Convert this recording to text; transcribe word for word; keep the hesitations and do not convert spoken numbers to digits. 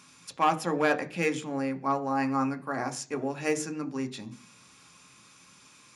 Spots are wet occasionally while lying on the grass. It will hasten the bleaching.